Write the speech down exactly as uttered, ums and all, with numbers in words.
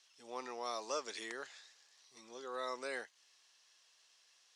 You're wondering why I love it here. You can look around there.